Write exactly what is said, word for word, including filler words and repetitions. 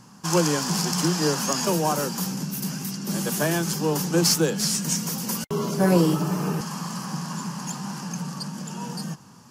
Williams, the junior from Stillwater, and the fans will miss this. Three.